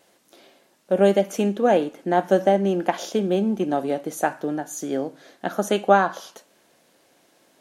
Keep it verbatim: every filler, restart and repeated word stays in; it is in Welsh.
Roeddet ti'n dweud na fydden ni'n gallu mynd i nofio dydd Sadwrn a Sul achos ei gwallt.